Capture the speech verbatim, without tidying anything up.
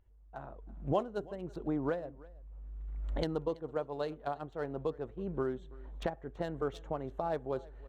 Uh, one of the things that we read in the book of Revelation, uh, I'm sorry, in the book of Hebrews, chapter ten, verse twenty-five, was